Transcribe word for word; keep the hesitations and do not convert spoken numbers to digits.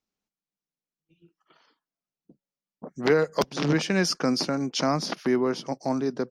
Where observation is concerned, chance favors only the